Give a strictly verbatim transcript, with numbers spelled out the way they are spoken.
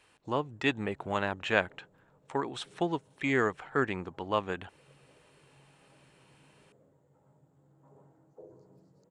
Love did make one abject, for it was full of fear of hurting the beloved.